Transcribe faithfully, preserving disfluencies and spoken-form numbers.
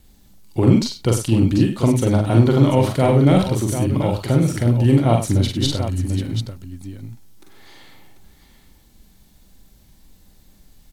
Und das Gen B kommt seiner anderen Aufgabe nach, dass es eben auch kann. Es kann D N A zum Beispiel stabilisieren.